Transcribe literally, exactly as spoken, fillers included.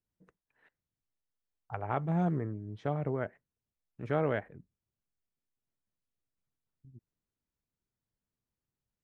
العبها من شهر واحد. من شهر واحد.